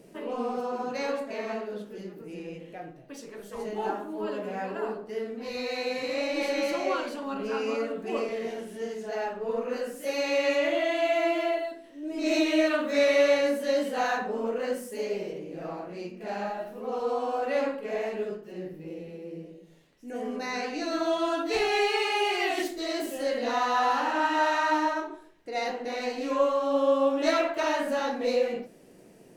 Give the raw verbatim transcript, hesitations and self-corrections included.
Por eu quero escrever. Canta. Pensei que era só um pouco. Olha, mil vezes aborrecer, mil vezes aborrecer, ó rica flor, eu quero te ver. No meio deste serão, tratei o meu casamento.